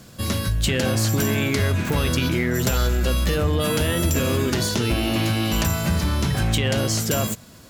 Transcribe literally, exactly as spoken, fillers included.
Just lay your pointy ears on the pillow and go to sleep. Just a